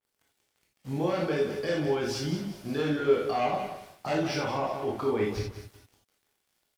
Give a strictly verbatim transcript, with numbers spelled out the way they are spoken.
Mohamed Emwazi naît le à Al Jarrah au Koweït.